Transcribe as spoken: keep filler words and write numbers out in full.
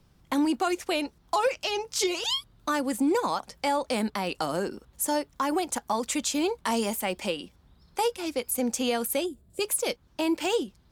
And we both went, O M G? I was not L M A O, so I went to Ultratune ASAP. They gave it some T L C, fixed it, N P.